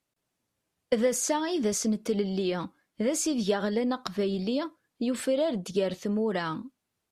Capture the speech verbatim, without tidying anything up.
D ass-a i d ass n tlelli, d ass ideg aɣlan aqbayli yufrar-d gar tmura.